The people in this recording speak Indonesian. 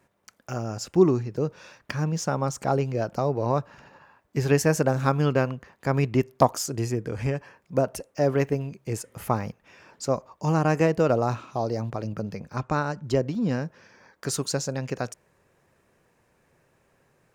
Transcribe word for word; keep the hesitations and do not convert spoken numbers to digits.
eee, sepuluh itu, kami sama sekali nggak tahu bahwa istri saya sedang hamil dan kami detox di situ ya. But everything is fine. So, olahraga itu adalah hal yang paling penting. Apa jadinya kesuksesan yang kita